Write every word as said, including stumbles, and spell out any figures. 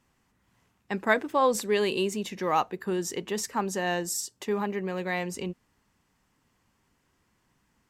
And propofol is really easy to draw up because it just comes as two hundred milligrams in